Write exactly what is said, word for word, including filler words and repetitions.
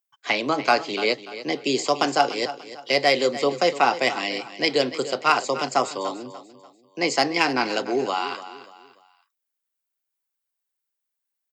ให้เมืองตาขี้เหล็กในปีสองพันยี่สิบเอ็ดและได้เริ่มส่งไฟฟ้าไปให้ในเดือนพฤษภาคมสองพันยี่สิบสองในสัญญานั้นระบุว่า